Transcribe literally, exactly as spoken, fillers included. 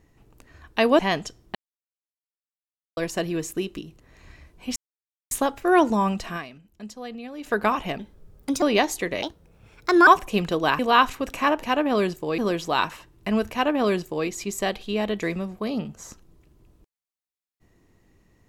I was content. The said he was sleepy. He slept for a long time, until I nearly forgot him. Until yesterday. A moth came to laugh. He laughed with Caterp- Caterpillar's voice. Caterpillar's laugh. And with Caterpillar's voice, he said he had a dream of wings.